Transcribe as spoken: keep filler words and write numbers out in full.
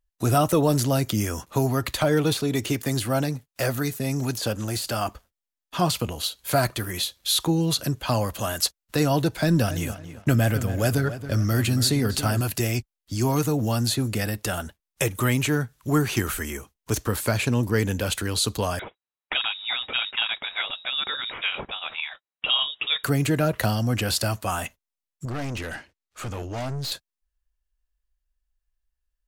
Without the ones like you, who work tirelessly to keep things running, everything would suddenly stop. Hospitals, factories, schools, and power plants, they all depend on you. No matter the weather, emergency, or time of day, you're the ones who get it done. At Grainger, we're here for you with professional-grade industrial supply. Grainger dot com or just stop by. Grainger, for the ones